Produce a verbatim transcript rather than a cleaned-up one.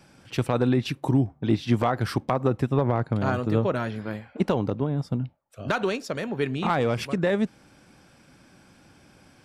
Tinha falado leite cru, leite de vaca, chupado da teta da vaca mesmo. Ah, não tenho coragem, velho. Então, dá doença, né? Dá doença mesmo? Vermelho? Ah, eu acho que deve...